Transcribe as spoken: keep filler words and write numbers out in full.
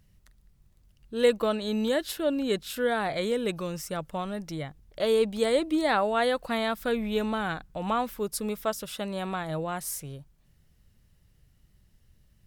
Legon Inuachiro no yɛkyerɛ a ɛyɛ Legon Siapon no dia. Ɛyɛ biaye bi a wɔayɛ kwan afa wiem a ɔmanfo tumi fa so hwɛ nneɛma a ɛwɔ ase.